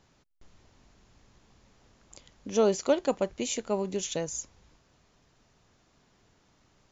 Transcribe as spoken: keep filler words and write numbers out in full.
джой сколько подписчиков у дюшес